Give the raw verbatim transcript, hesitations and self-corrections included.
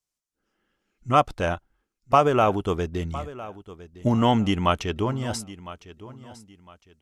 Noaptea, Pavel a avut o vedenie. Un om din Macedonia